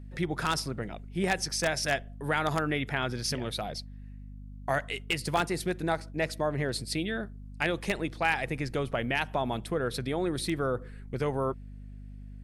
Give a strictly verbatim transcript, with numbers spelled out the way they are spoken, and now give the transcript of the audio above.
people constantly bring up. He had success at around one hundred eighty pounds at a similar yeah. size. Are, is Devontae Smith the next, next Marvin Harrison Senior? I know Kentley Platt, I think his goes by Math Bomb on Twitter, said the only receiver with over